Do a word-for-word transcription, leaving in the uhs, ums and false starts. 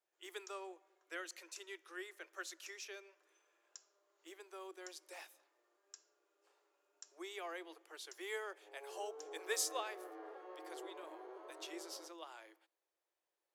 even though there is continued grief and persecution, even though there's death, we are able to persevere and hope in this life because we know that Jesus is alive.